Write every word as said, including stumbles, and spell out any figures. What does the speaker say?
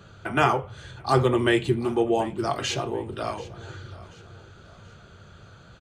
And now, I'm going to make him number one without a shadow of a doubt.